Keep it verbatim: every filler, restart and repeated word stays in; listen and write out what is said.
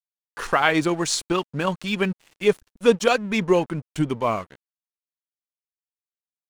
cries over spilt milk, even if the jug be broken to the bargain.